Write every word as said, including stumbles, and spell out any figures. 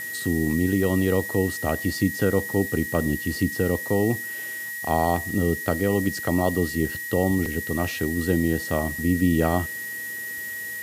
sú milióny rokov, státisíce rokov, prípadne tisíce rokov. A tá geologická mladosť je v tom, že to naše územie sa vyvíja